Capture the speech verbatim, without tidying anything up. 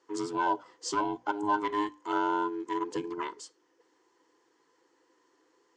as well. So I'm loving it, um, and I'm taking the Rams.